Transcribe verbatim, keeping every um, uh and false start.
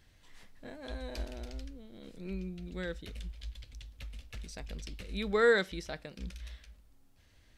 Uh, where a few, a few seconds ago. You were a few seconds.